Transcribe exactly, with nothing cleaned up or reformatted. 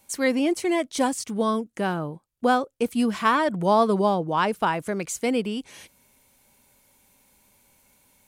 It's where the internet just won't go. Well, if you had wall-to-wall Wi-Fi from Xfinity,